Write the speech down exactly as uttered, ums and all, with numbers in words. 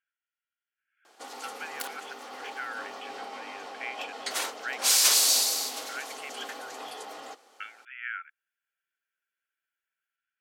Many of us have pushed our ingenuity and patience to the brink, trying to keep squirrels out of the attic.